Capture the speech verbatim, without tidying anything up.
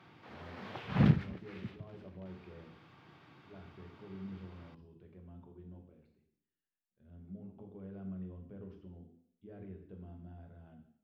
On tietysti aika vaikea lähteä kovin isoon nousuun tekemään kovin nopeasti. Mun koko elämäni on perustunut järjettömään määrään